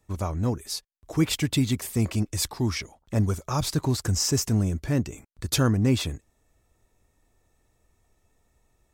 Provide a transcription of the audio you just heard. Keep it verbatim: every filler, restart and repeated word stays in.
without notice. Quick strategic thinking is crucial, and with obstacles consistently impending, determination